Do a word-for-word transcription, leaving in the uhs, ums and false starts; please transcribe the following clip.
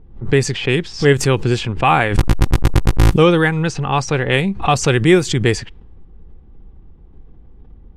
Basic shapes, Wavetable position five. Lower the randomness on oscillator A. Oscillator B, let's do basic.